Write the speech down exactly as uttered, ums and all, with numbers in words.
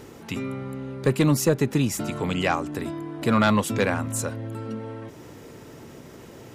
perché non siate tristi come gli altri, che non hanno speranza.